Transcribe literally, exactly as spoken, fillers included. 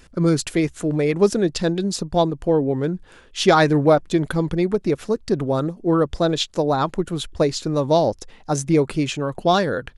A most faithful maid was in attendance upon the poor woman. She either wept in company with the afflicted one, or replenished the lamp which was placed in the vault, as the occasion required.